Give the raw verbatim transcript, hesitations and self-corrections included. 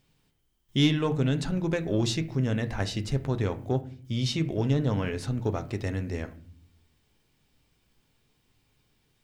이 일로 그는 천구백오십구 년에 다시 체포되었고 이십오 년형을 선고받게 되는데요.